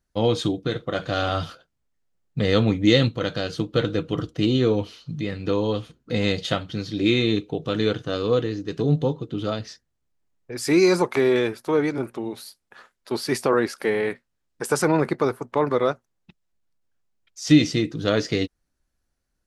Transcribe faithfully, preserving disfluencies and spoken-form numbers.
Oh, súper, por acá me veo muy bien, por acá súper deportivo, viendo eh, Champions League, Copa Libertadores, de todo un poco, tú sabes. Eh, Sí, es lo que estuve viendo en tus, tus stories, que estás en un equipo de fútbol, ¿verdad? Sí, sí, tú sabes que